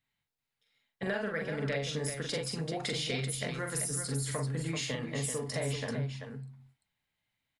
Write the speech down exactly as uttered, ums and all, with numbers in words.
Another recommendation is protecting watersheds and river systems from pollution and siltation.